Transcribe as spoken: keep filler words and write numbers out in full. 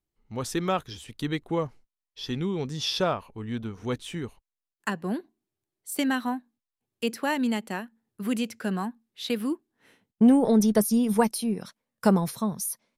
Moi c'est Marc, je suis québécois. Chez nous, on dit char au lieu de voiture. Ah bon? C'est marrant. Et toi, Aminata, vous dites comment, chez vous? Nous, on dit aussi voiture, comme en France.